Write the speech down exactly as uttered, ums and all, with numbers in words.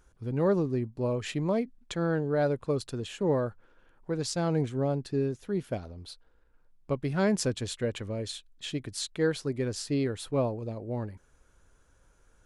With a northerly blow, she might turn rather close to the shore, where the soundings run to three fathoms. But behind such a stretch of ice, she could scarcely get a sea or swell without warning.